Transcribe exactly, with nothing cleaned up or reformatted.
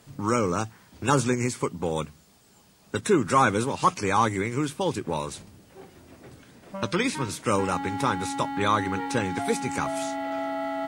roller nuzzling his footboard. The two drivers were hotly arguing whose fault it was. A policeman strolled up in time to stop the argument turning to fisticuffs.